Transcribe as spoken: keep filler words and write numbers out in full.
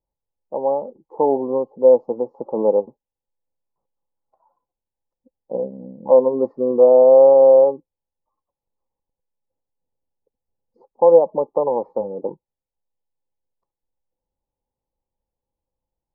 Ama çok uzun sürerse de sıkılırım. Onun dışında spor yapmaktan hoşlanırım.